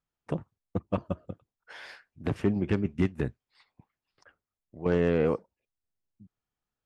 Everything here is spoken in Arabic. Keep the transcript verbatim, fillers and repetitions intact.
طب ده فيلم جامد جدا. و